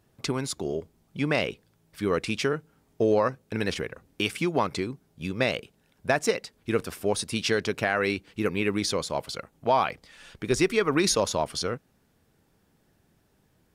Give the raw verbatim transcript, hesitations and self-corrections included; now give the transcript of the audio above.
to in school, you may. If you're a teacher or an administrator. If you want to, you may. That's it. You don't have to force a teacher to carry. You don't need a resource officer. Why? Because if you have a resource officer,